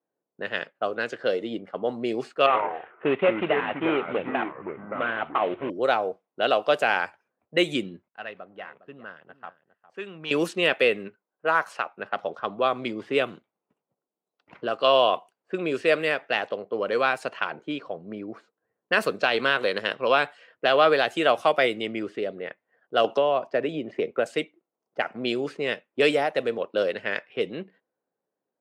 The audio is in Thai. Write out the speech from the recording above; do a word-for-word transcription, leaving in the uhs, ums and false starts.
นะฮะเราน่าจะเคยได้ยินคำว่ามิวส์ก็คือเทพธิดาที่เหมือนแบบมาเป่าหูเราแล้วเราก็จะได้ยินอะไรบางอย่างขึ้นมานะครับซึ่งมิวส์เนี่ยเป็นรากศัพท์นะครับของคำว่ามิวเซียมแล้วก็ซึ่งมิวเซียมเนี่ยแปลตรงตัวได้ว่าสถานที่ของมิวส์น่าสนใจมากเลยนะฮะเพราะว่าแปลว่าเวลาที่เราเข้าไปในมิวเซียมเนี่ยเราก็จะได้ยินเสียงกระซิบจากมิวส์เนี่ยเยอะแยะเต็มไปหมดเลยนะฮะเห็น